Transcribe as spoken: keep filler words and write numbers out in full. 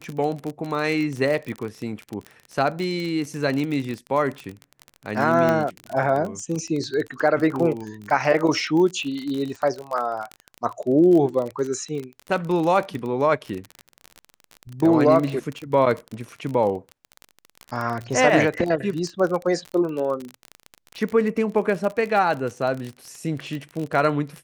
futebol um pouco mais épico, assim, tipo, sabe esses animes de esporte? Anime, ah, tipo, aham, sim, sim. É que o cara vem com. Tipo, carrega o chute e ele faz uma, uma curva, uma coisa assim. sabe Blue Lock? Blue Lock? É um anime de Bullock. futebol, de futebol. Ah, quem sabe eu É, já tenha tipo, visto, mas não conheço pelo nome. tipo, ele tem um pouco essa pegada, sabe? De tu se sentir, tipo, um cara muito